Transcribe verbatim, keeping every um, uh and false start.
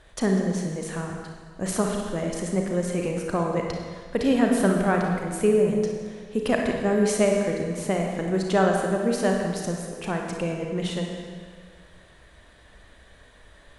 Tenderness in his heart, a soft place, as Nicholas Higgins called it, but he had some pride in concealing it. He kept it very sacred and safe, and was jealous of every circumstance that tried to gain admission.